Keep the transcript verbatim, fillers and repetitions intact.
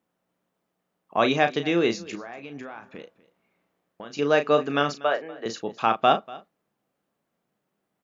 All you have to do is drag and drop it. Once you let go of the mouse button, this will pop up.